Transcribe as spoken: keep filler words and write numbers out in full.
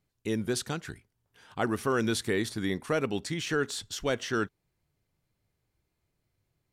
in this country. I refer in this case to the incredible t-shirts, sweatshirts,